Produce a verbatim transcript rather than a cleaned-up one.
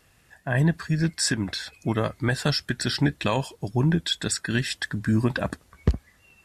Eine Prise Zimt oder Messerspitze Schnittlauch rundet das Gericht gebührend ab.